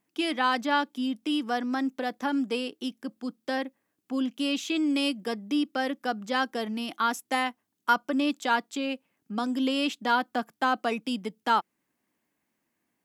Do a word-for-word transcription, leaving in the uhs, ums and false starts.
कि राजा कीर्तिवर्मन प्रथम दे इक पुत्तर पुलकेशिन ने गद्दी पर कब्जा करने आस्तै अपने चाचे मंगलेश दा तख्ता पलटी दित्ता।